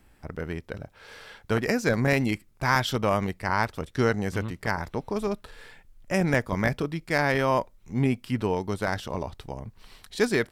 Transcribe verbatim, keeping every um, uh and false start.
árbevétele. De hogy ezen mennyi társadalmi kárt, vagy környezeti uh-huh. kárt okozott, ennek a metodikája még kidolgozás alatt van. És ezért